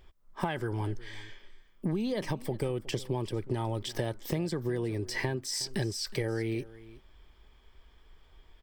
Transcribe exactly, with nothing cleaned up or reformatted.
Hi, everyone. We at Helpful Goat just want to acknowledge that things are really intense and scary